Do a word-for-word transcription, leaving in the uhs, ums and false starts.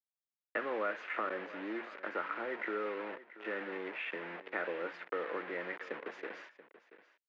M O S finds use as a hydrogenation catalyst for organic synthesis.